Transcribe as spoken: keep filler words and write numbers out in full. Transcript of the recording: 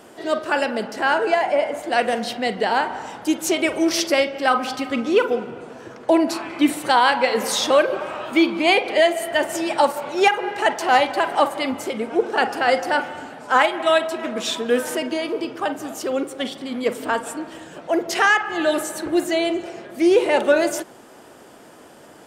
Nur Parlamentarier, er ist leider nicht mehr da. Die C D U stellt, glaube ich, die Regierung. Und die Frage ist schon, wie geht es, dass Sie auf Ihrem Parteitag, auf dem C D U-Parteitag, eindeutige Beschlüsse gegen die Konzessionsrichtlinie fassen und tatenlos zusehen, wie Herr Rösler